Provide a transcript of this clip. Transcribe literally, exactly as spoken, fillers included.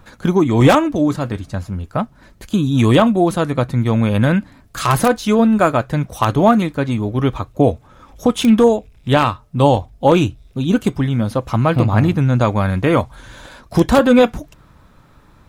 그리고 요양보호사들 있지 않습니까? 특히 이 요양보호사들 같은 경우에는 가사 지원과 같은 과도한 일까지 요구를 받고 호칭도 야, 너, 어이 이렇게 불리면서 반말도 음. 많이 듣는다고 하는데요. 구타 등의 폭